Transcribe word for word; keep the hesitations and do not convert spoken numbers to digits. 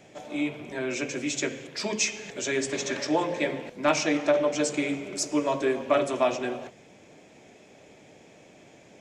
I rzeczywiście czuć, że jesteście członkiem naszej tarnobrzeskiej wspólnoty, bardzo ważnym.